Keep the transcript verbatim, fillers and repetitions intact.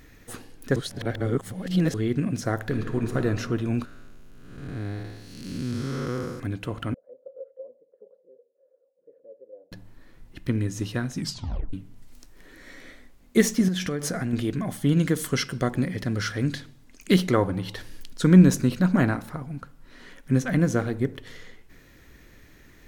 Der wusste leider höchstfreundlich reden und sagte im Tonfall der Entschuldigung, meine Tochter ich bin mir sicher, sie ist Ist dieses stolze Angeben auf wenige frisch gebackene Eltern beschränkt? Ich glaube nicht. Zumindest nicht nach meiner Erfahrung. Wenn es eine Sache gibt,